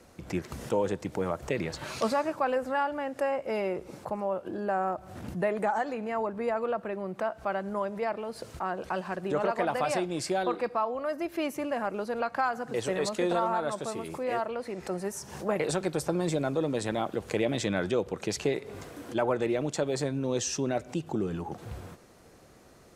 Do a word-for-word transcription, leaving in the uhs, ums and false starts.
todo ese tipo de bacterias. O sea que cuál es realmente eh, como la delgada línea, vuelvo y hago la pregunta, para no enviarlos al, al jardín. Yo o creo a la que guardería. La fase inicial... Porque para uno es difícil dejarlos en la casa, pues eso, tenemos es que, que trabajar, no podemos sí. cuidarlos, y entonces, bueno. Eso que tú estás mencionando lo, menciona, lo quería mencionar yo, porque es que la guardería muchas veces no es un artículo de lujo.